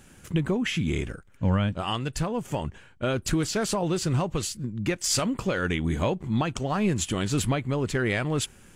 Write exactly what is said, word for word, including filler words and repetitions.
negotiator. All right. Uh, on the telephone. Uh, to assess all this and help us get some clarity, we hope, Mike Lyons joins us. Mike, military analyst,